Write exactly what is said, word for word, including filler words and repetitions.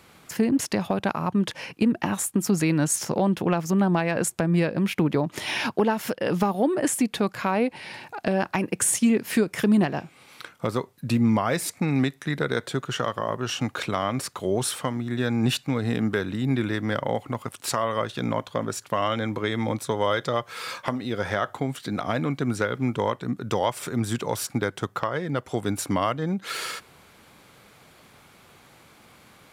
Films, der heute Abend im Ersten zu sehen ist. Und Olaf Sundermeier ist bei mir im Studio. Olaf, warum ist die Türkei äh, ein Exil für Kriminelle? Also die meisten Mitglieder der türkisch-arabischen Clans, Großfamilien, nicht nur hier in Berlin, die leben ja auch noch zahlreich in Nordrhein-Westfalen, in Bremen und so weiter, haben ihre Herkunft in ein und demselben dort im Dorf im Südosten der Türkei, in der Provinz Mardin.